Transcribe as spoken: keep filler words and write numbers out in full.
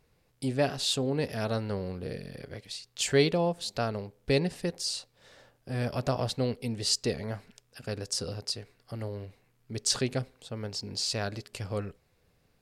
I hver zone er der nogle øh, hvad kan jeg sige, trade-offs, der er nogle benefits, øh, og der er også nogle investeringer relateret hertil, og nogle metrikker, som man sådan særligt kan holde